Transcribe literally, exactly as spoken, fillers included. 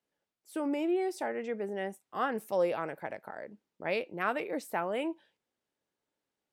So maybe you started your business on fully on a credit card, right? Now that you're selling,